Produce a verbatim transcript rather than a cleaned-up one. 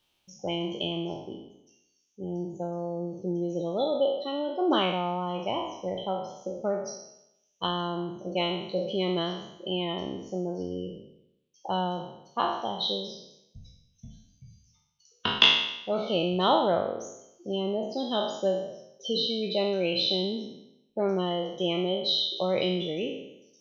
glands and the feet. And so you can use it a little bit kind of like a mitral, I guess, where it helps support, um, again, the P M S and some of the uh, hot flashes. Okay, Melrose. And this one helps with tissue regeneration from a damage or injury.